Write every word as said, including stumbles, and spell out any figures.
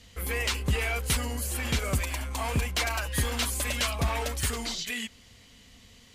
Yeah, two-seater, only got two seats, roll too deep.